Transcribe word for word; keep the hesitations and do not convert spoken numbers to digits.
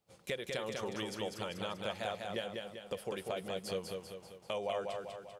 get it down to a reasonable time, not to have yeah, the forty-five minutes of O R